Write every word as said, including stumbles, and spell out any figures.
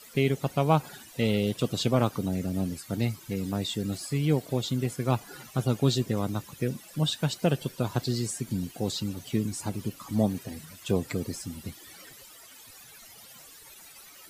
っている方は、えー、ちょっとしばらくの間なんですかね、えー、毎週の水曜更新ですが、朝ごじではなくて、もしかしたらちょっとはちじ過ぎに更新が急にされるかもみたいな状況ですので、